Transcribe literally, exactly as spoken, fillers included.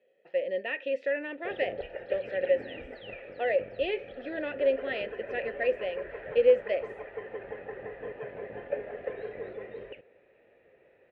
And in that case, start a nonprofit. Don't start a business. All right, if you're not getting clients, it's not your pricing. It is this.